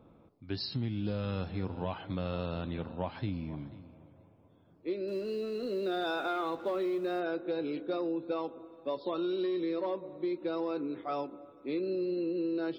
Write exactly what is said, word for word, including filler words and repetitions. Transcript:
بسم الله الرحمن الرحيم إنا أعطيناك الكوثر فصل لربك وانحر إن